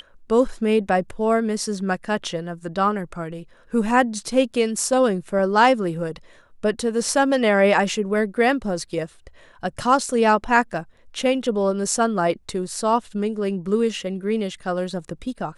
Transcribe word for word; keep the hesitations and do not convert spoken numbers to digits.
both made by poor Missus McCutcheon of the Donner Party, who had to take in sewing for a livelihood, but to the seminary I should wear Grandpa's gift, a costly alpaca, changeable in the sunlight to soft mingling bluish and greenish colors of the peacock.